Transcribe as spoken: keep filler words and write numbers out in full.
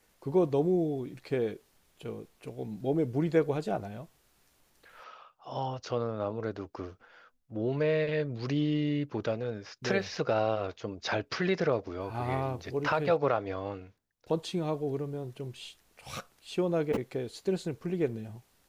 그거 너무 이렇게 저 조금 몸에 무리 되고 하지 않아요? 어, 저는 아무래도 그 몸의 무리보다는 네. 스트레스가 좀 잘 풀리더라고요. 그게 아, 이제 그걸 이렇게 타격을 하면. 펀칭하고 그러면 좀 시- 확 시원하게 이렇게 스트레스는 풀리겠네요.